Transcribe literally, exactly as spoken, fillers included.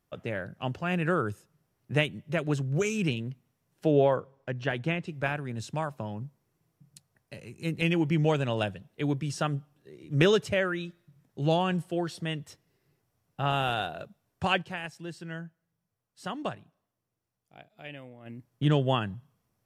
out there on planet Earth that, that was waiting for a gigantic battery in a smartphone, and, and it would be more than eleven. It would be some military, law enforcement, uh, podcast listener, somebody. I, I know one. You know one.